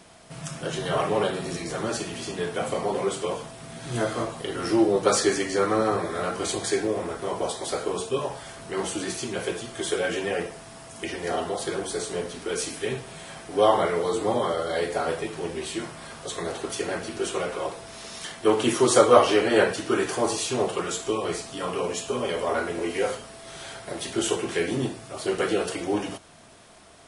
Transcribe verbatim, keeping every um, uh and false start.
Là, généralement, l'année des examens, c'est difficile d'être performant dans le sport. Et le jour où on passe les examens, on a l'impression que c'est bon, maintenant on va pouvoir se consacrer au sport, mais on sous-estime la fatigue que cela a généré. Et généralement, c'est là où ça se met un petit peu à siffler, voire malheureusement à être arrêté pour une blessure, parce qu'on a trop tiré un petit peu sur la corde. Donc il faut savoir gérer un petit peu les transitions entre le sport et ce qui est en dehors du sport, et avoir la même rigueur un petit peu sur toute la ligne. Alors ça ne veut pas dire être rigoureux du